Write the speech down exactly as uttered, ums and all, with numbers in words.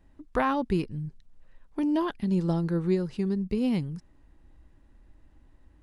browbeaten. We're not any longer real human beings.